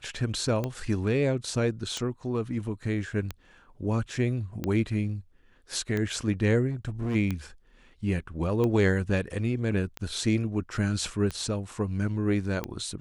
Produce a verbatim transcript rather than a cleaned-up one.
himself, he lay outside the circle of evocation, watching, waiting, scarcely daring to breathe, yet well aware that any minute the scene would transfer itself from memory that was